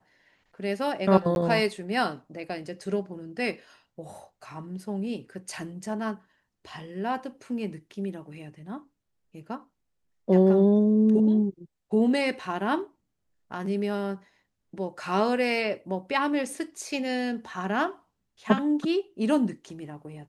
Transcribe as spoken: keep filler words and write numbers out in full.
그래서 애가 어, 녹화해주면 내가 이제 들어보는데, 어, 감성이 그 잔잔한 발라드풍의 느낌이라고 해야 되나? 얘가? 약간 봄? 오, 봄의 바람? 아니면 뭐 가을에 뭐 뺨을 스치는 바람? 향기? 이런 느낌이라고 해야